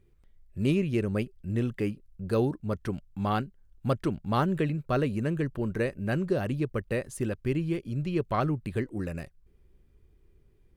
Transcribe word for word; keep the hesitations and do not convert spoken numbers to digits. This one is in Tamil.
நீர் எருமை, நில்கை, கௌர் மற்றும் மான் மற்றும் மான்களின் பல இனங்கள் போன்ற நன்கு அறியப்பட்ட சில பெரிய இந்திய பாலூட்டிகள் உள்ளன.